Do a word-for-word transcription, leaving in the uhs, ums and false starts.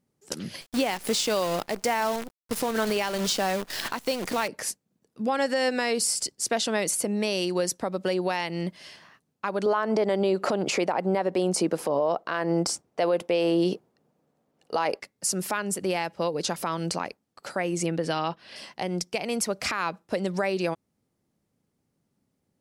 them. Yeah, for sure. Adele performing on the Ellen Show. I think like one of the most special moments to me was probably when I would land in a new country that I'd never been to before, and there would be like some fans at the airport, which I found like crazy and bizarre, and getting into a cab, putting the radio on